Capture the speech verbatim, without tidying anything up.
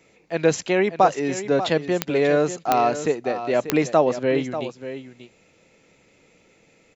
And the scary and part the scary is the part champion is players, the champion players uh, said that uh, their playstyle was, very, was very unique.